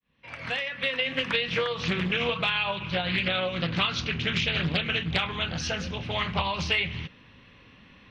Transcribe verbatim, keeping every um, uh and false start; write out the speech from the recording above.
They have been individuals who knew about, uh, you know, the Constitution and limited government, a sensible foreign policy.